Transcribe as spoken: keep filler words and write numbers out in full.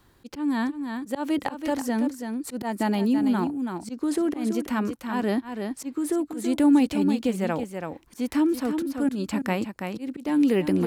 बिथाङा जावेद अख्तरजों जुदा जानायनि उनाव जिगुजौ दाइनजिथाम आरो जिगुजौ गुजिद' मायथाइनि गेजेराव जिथाम सावथुनफोरनि थाखाय लिरबिदां लिरदोंमोन।